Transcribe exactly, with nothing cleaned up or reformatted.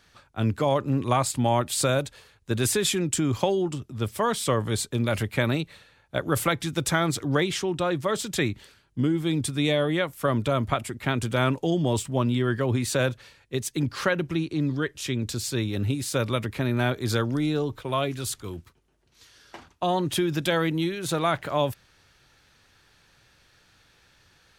And Gorton last March said the decision to hold the first service in Letterkenny uh, reflected the town's racial diversity. Moving to the area from Downpatrick Counterdown almost one year ago, he said, it's incredibly enriching to see. And he said Letterkenny now is a real kaleidoscope. On to the Derry news. A lack of